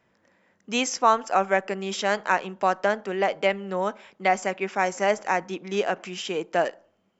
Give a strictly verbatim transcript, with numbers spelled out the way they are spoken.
These forms of recognition are important to let them know their sacrifices are deeply appreciated